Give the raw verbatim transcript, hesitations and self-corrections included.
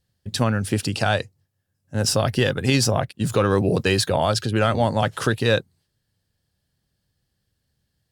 two hundred fifty K. And it's like, yeah, but he's like, you've got to reward these guys because we don't want like cricket